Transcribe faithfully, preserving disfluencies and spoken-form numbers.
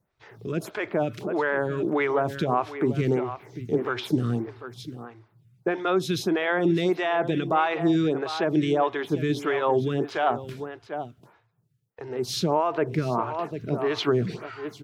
Let's pick up where we left off, beginning in verse nine. Then Moses and Aaron, Nadab and Abihu, and the seventy elders of Israel went up, and they saw the God of Israel.